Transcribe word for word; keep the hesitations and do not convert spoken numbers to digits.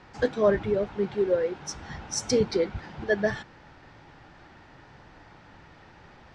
Authority of Meteoroids stated that the